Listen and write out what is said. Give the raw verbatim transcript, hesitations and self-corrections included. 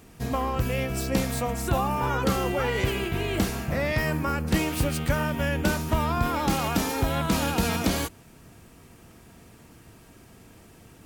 Morning seems so far away, and my dreams is coming apart.